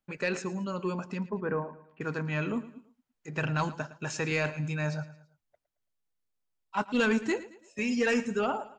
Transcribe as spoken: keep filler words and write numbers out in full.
mitad del segundo no tuve más tiempo, pero quiero terminarlo. Eternauta, la serie argentina esa. Ah, ¿tú la viste? Sí, ¿ya la viste toda?